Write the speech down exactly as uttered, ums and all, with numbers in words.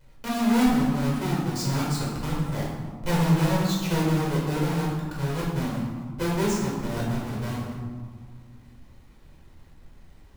It's not so perfect, and the Lord's children will never have to come with them. There is no